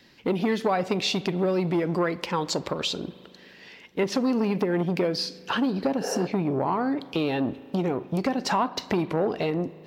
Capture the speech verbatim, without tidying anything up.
And here's why I think she could really be a great counsel person. And so we leave there and he goes, honey, you got to see who you are. And, you know, you got to talk to people and